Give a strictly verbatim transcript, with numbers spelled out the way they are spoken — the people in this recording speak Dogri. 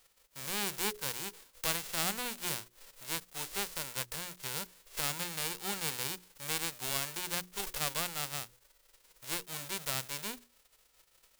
जी जी करी परेशान हो गया जे कुसै संगठन च शामिल नहीं होने लई मेरे गुआंढी दा झूठा बहाना हा जे उं'दी दादी दी